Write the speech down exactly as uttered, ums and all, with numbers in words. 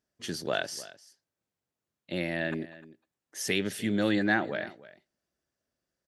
inches less and save a few million that way.